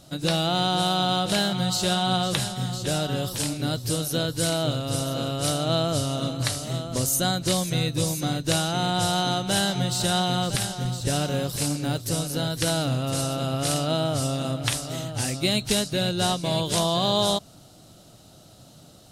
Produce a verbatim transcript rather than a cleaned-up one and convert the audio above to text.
دم امشب در خونه تو زدم، با صد امید اومدم. امشب در خونه تو زدم، اگه که دلم آقا